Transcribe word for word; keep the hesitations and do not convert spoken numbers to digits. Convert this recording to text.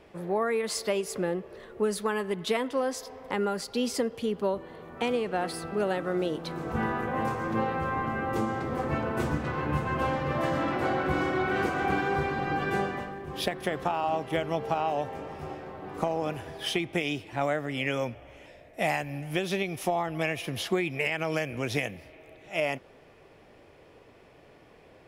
warrior statesman was one of the gentlest and most decent people any of us will ever meet. Secretary Powell, General Powell, Cohen, C P, however you knew him, and visiting foreign minister from Sweden, Anna Lindh, was in. And